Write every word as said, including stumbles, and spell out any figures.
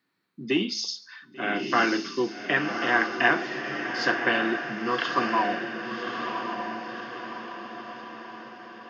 This, euh, par le groupe M R F, s'appelle Notre Monde.